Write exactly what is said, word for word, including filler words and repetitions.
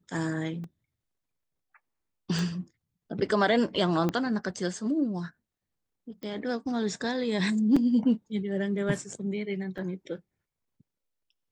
Tai. Tapi kemarin yang nonton anak kecil semua. Ya kayak, aduh aku malu sekali ya, jadi orang dewasa sendiri nonton itu.